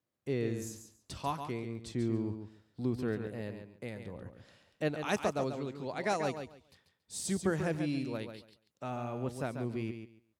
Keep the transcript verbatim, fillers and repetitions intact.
is talking to Lutheran and Andor. And I thought that was really cool. I got like super heavy, like, uh, what's that movie?